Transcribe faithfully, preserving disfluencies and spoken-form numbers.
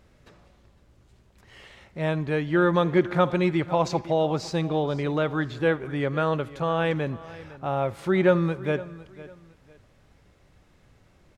And uh, you're among good company. The Apostle Paul was single, and he leveraged the amount of time and uh, freedom that